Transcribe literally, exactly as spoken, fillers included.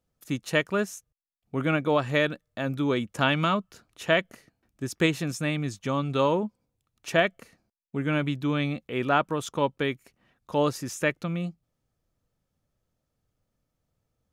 the checklist. We're going to go ahead and do a timeout. Check. This patient's name is John Doe. Check. We're going to be doing a laparoscopic cholecystectomy.